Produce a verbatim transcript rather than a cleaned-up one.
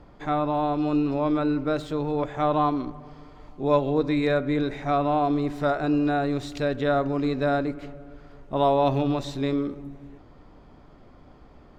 حرام وملبسه حرام وغذي بالحرام فأنى يستجاب لذلك؟ رواه مسلم.